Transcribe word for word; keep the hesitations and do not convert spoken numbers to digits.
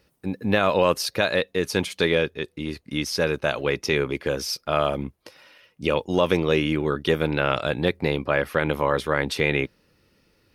No, well, it's it's interesting. It, you you said it that way too, because um, you know, lovingly, you were given a, a nickname by a friend of ours, Ryan Cheney.